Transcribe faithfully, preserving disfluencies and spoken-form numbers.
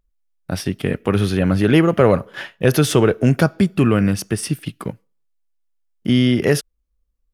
Así que por eso se llama así el libro. Pero bueno, esto es sobre un capítulo en específico. Y es